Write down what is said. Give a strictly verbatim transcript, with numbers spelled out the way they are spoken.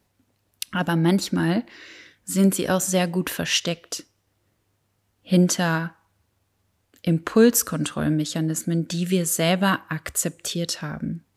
Aber manchmal sind sie auch sehr gut versteckt hinter Impulskontrollmechanismen, die wir selber akzeptiert haben.